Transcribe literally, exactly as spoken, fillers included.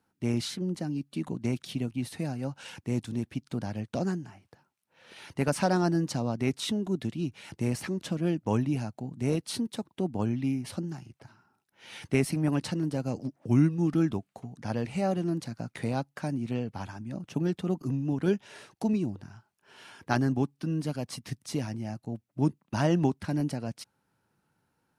내 심장이 뛰고 내 기력이 쇠하여 내 눈의 빛도 나를 떠났나이다. 내가 사랑하는 자와 내 친구들이 내 상처를 멀리하고 내 친척도 멀리 섰나이다. 내 생명을 찾는 자가 올무를 놓고 나를 해하려는 자가 괴악한 일을 말하며 종일토록 음모를 꾸미오나 나는 못 듣는 자같이 듣지 아니하고 못, 말 못하는 자같이